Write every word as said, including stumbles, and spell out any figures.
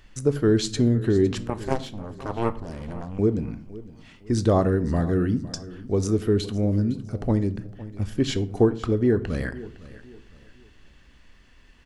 He was the first to encourage professional tabor playing among women. His daughter, Marguerite, was the first woman appointed official court clavier player.